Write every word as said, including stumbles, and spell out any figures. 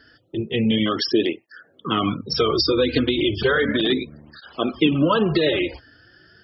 in, in New York City. Um, so, so they can be very big. Um, in one day,